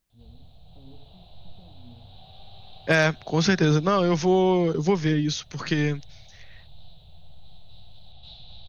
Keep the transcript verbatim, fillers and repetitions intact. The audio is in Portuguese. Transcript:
É, com certeza. Não, eu vou, eu vou ver isso, porque